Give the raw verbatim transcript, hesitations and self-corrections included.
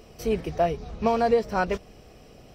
शहीद किया है। मैं उन्होंने स्थान पर